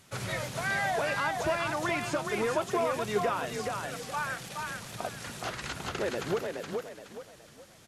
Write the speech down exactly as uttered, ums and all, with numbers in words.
Wait, I'm trying to read something here. What's wrong with you guys? Wait a minute, wait a minute, wait a minute.